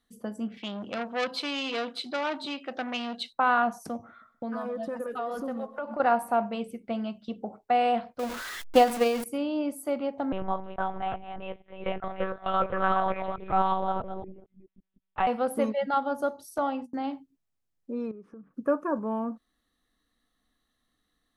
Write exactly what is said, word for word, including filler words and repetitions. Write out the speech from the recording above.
Enfim, eu vou te eu te dou a dica também, eu te passo o Ah, nome eu te das escolas, agradeço eu vou muito. procurar saber se tem aqui por perto, que às vezes seria também uma opção, né. Aí você vê Sim. novas opções, né. Isso, então tá bom.